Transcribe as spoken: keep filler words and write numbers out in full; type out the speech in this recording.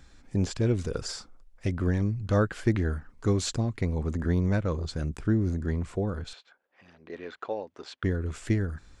Instead of this, a grim, dark figure goes stalking over the green meadows and through the green forest, and it is called the Spirit of Fear.